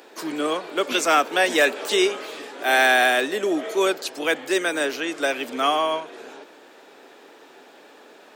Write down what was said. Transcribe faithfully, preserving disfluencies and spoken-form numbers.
Kuna. Là, présentement, il y a le quai à l'île aux Coudes qui pourrait être déménagé de la Rive-Nord.